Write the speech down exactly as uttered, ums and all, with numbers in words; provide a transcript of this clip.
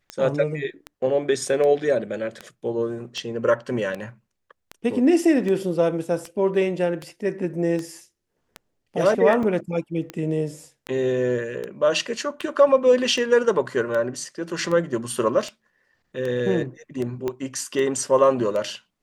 Zaten Anladım. bir on on beş sene oldu yani. Ben artık futbol oyun şeyini bıraktım yani. Peki ne seyrediyorsunuz abi? Mesela spor deyince hani bisiklet dediniz. Başka Yani var mı böyle takip ettiğiniz? e, başka çok yok ama böyle şeylere de bakıyorum yani. Bisiklet hoşuma gidiyor bu sıralar. E, Hı. Ne bileyim bu X Games falan diyorlar.